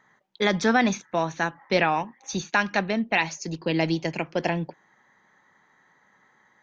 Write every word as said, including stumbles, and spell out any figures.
La giovane sposa, però, si stanca ben presto di quella vita troppo tranquilla.